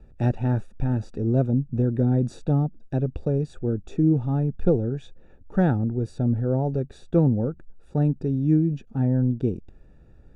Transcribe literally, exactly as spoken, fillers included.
At half past eleven their guide stopped at a place where two high pillars, crowned with some heraldic stonework, flanked a huge iron gate.